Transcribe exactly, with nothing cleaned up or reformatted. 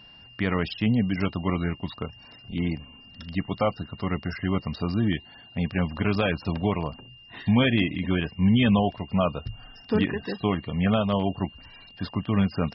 первое чтение бюджета города Иркутска. И депутаты, которые пришли в этом созыве, они прям вгрызаются в горло мэрии и говорят: мне на округ надо столько, столько. Мне надо на округ физкультурный центр.